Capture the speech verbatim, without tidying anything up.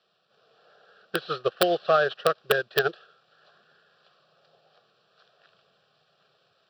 This is the full-size truck bed tent.